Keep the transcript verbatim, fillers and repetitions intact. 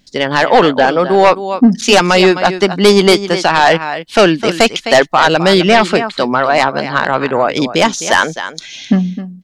i den här åldern, och då ser man ju att det blir lite så här följdeffekter på alla möjliga sjukdomar, och även här har vi då I B S. Mm.